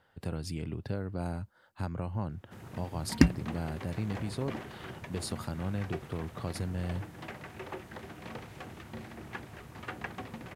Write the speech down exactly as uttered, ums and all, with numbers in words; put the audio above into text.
اعتراضی لوتر و همراهان آغاز کردیم و در این اپیزود به سخنان دکتر کاظم